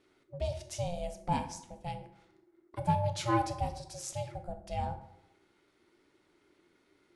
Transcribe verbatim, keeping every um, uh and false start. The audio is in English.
Beef tea is best, we think, and then we try to get you to sleep a good deal.